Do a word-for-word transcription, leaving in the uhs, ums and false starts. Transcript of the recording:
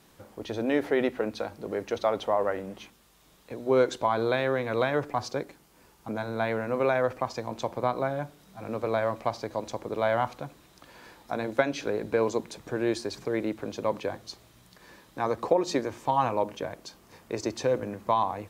which is a new three D printer that we've just added to our range. It works by layering a layer of plastic and then layering another layer of plastic on top of that layer and another layer of plastic on top of the layer after. And eventually it builds up to produce this three D printed object. Now the quality of the final object is determined by